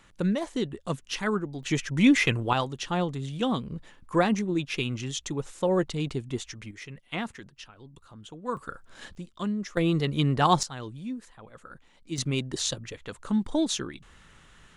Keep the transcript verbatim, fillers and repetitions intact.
The method of charitable distribution while the child is young gradually changes to authoritative distribution after the child becomes a worker. The untrained and indocile youth, however, is made the subject of compulsory.